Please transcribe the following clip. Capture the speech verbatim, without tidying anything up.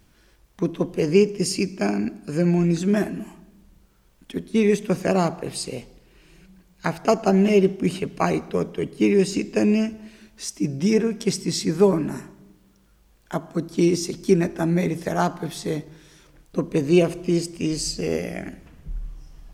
που το παιδί της ήταν δαιμονισμένο και ο Κύριος το θεράπευσε. Αυτά τα μέρη που είχε πάει τότε ο Κύριος ήταν στην Τύρο και στη Σιδώνα. Από εκεί, σε εκείνα τα μέρη θεράπευσε το παιδί αυτής της, ε,